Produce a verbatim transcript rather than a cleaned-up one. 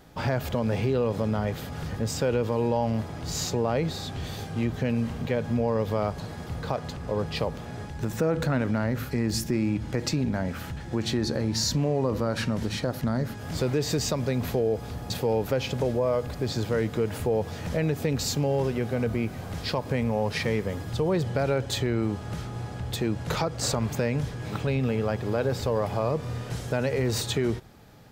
Heft on the heel of the knife, instead of a long slice, you can get more of a cut or a chop. The third kind of knife is the petite knife, which is a smaller version of the chef knife. So this is something for, for vegetable work. This is very good for anything small that you're going to be chopping or shaving. It's always better to, to cut something cleanly, like lettuce or a herb, than it is to